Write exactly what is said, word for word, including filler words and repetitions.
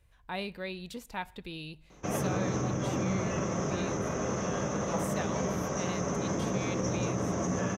I agree. You just have to be so in tune with yourself and in tune with